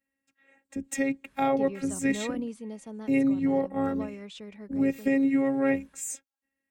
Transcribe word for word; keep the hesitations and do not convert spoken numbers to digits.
to take our Give position no uneasiness on that in your army, within your ranks.